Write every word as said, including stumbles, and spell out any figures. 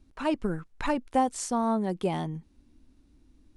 Piper, pipe that song again.